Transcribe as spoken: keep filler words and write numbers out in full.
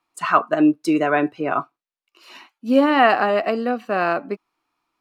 to help them do their own P R. Yeah, I, I love that.